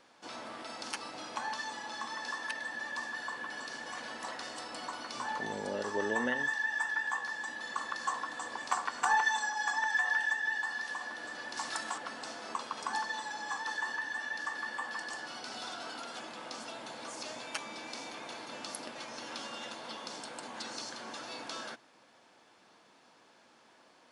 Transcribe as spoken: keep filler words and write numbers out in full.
Mover volumen.